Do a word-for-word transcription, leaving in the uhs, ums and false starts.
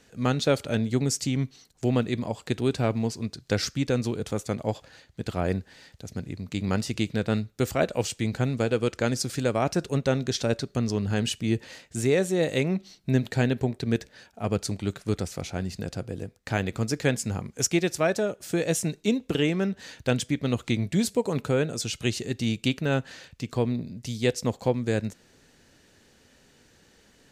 Mannschaft, ein junges Team, wo man eben auch Geduld haben muss und da spielt dann so etwas dann auch mit rein, dass man eben gegen manche Gegner dann befreit aufspielen kann, weil da wird gar nicht so viel erwartet und dann gestaltet man so ein Heimspiel sehr, sehr eng, nimmt keine Punkte mit, aber zum Glück wird das wahrscheinlich in der Tabelle keine Konsequenzen haben. Es geht jetzt weiter für Essen in Bremen, dann spielt man noch gegen Duisburg und Köln, also sprich die Gegner, die kommen, die jetzt noch kommen werden,